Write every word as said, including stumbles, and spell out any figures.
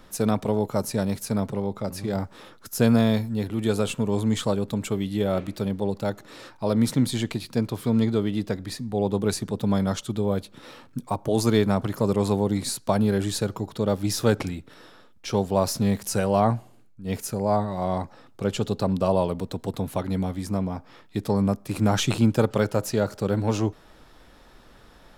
Chcená provokácia, nechcená provokácia, chcené, nech ľudia začnú rozmýšľať o tom, čo vidia, aby to nebolo tak. Ale myslím si, že keď tento film niekto vidí, tak by bolo dobre si potom aj naštudovať a pozrieť napríklad rozhovory s pani režisérkou, ktorá vysvetlí, čo vlastne chcela, nechcela a prečo to tam dala, lebo to potom fakt nemá význam a je to len na tých našich interpretáciách, ktoré môžu